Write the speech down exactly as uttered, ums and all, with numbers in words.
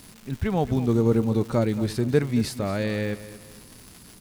Il primo punto che vorremmo toccare in questa intervista è